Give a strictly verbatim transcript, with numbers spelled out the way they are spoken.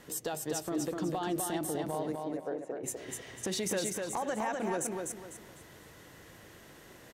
Stuff is from the combined sample of all these universities. So she says, all that happened was